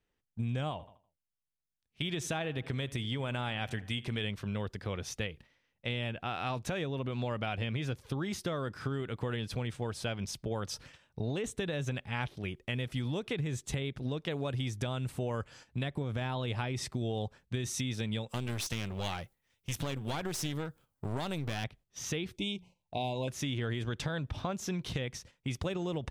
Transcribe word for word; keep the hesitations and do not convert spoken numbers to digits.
No. He decided to commit to U N I after decommitting from North Dakota State. And I'll tell you a little bit more about him. He's a three-star recruit, according to twenty-four seven Sports, listed as an athlete. And if you look at his tape, look at what he's done for Nequa Valley High School this season, you'll understand why. He's played wide receiver, running back, safety. Uh, let's see here. He's returned punts and kicks. He's played a little